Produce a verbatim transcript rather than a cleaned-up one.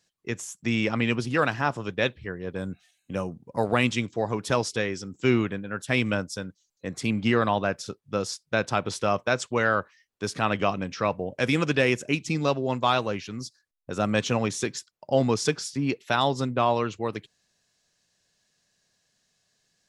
it's the, I mean, it was a year and a half of a dead period, and, you know, arranging for hotel stays and food and entertainments and, and team gear and all that, the, that type of stuff. That's where this kind of gotten in trouble. At the end of the day, it's eighteen level one violations. As I mentioned, only six, almost sixty thousand dollars worth of